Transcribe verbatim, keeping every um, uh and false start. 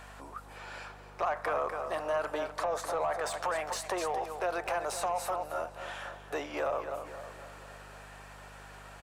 like uh, and that'd be close to like a spring steel. That'd kind of soften the, the uh,